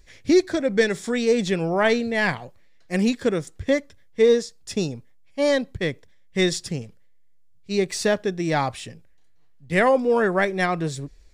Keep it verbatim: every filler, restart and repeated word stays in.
He could have been a free agent right now, and he could have picked his team, handpicked his team. He accepted the option. Daryl Morey right now does